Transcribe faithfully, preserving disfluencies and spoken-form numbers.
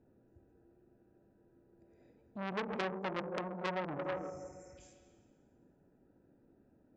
И вы просто вот так говорите.